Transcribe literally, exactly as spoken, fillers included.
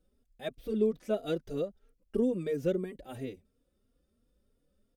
ॲब्सोलूटचा अर्थ true measurement आहे.